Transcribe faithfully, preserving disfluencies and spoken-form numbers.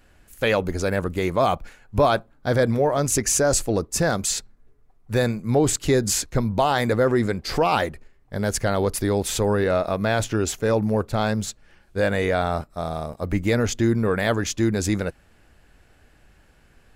failed because I never gave up, but I've had more unsuccessful attempts than most kids combined have ever even tried. And that's kind of what's the old story. Uh, a master has failed more times than a uh, uh, a beginner student or an average student has even